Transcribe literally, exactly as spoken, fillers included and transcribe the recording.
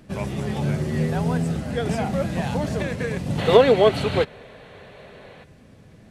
That was yeah. Supra? Yeah. Of course it was. There's only one Supra.